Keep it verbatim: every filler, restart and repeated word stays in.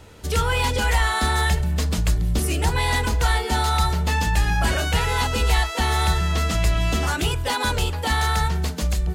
Yo voy a llorar si no me dan un palo para romper la piñata. Mamita, mamita.